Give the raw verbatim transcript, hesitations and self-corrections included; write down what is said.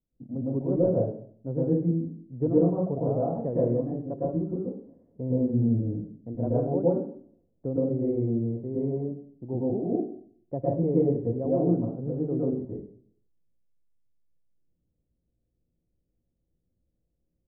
muy curiosa. No sé si yo no me acordaba que había un capítulo en, en Dragon Ball donde de Goku casi que despedía a Bulma. No sé si lo viste.